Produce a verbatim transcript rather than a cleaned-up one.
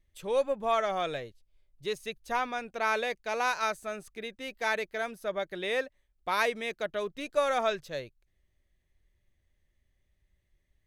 क्षोभ भऽ रहल अछि जे शिक्षा मंत्रालय कला आ संस्कृति कार्यक्रमसभक लेल पाइमे कटौती कऽ रहल छैक।